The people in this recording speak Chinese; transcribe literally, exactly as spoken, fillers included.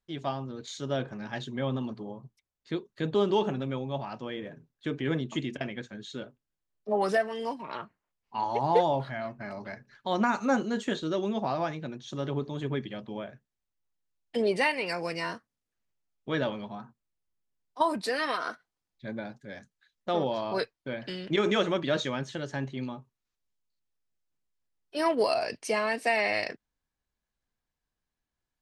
地方的吃的可能还是没有那么多，就跟多伦多可能都没有温哥华多一点。就比如你具体在哪个城市？我在温哥华。哦，OK OK OK，哦，那那那确实在温哥华的话，你可能吃的这会东西会比较多哎。你在哪个国家？我也在温哥华。哦，真的吗？真的，对。但我、嗯、我对、嗯、你有你有什么比较喜欢吃的餐厅吗？因为我家在